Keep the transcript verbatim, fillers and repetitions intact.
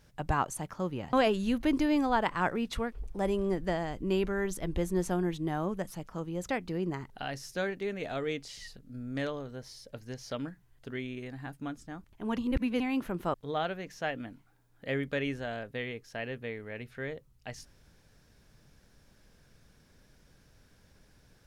about Cyclovia. Oh, wait, you've been doing a lot of outreach work, letting the neighbors and business owners know that Cyclovia. Start doing that. I started doing the outreach middle of this of this summer, three and a half months now. And what have you been hearing from folks? A lot of excitement. Everybody's uh, very excited, very ready for it. I